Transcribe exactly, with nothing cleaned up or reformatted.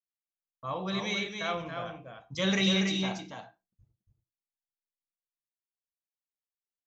बाहुबली में एक था उनका, जल रही है चिता।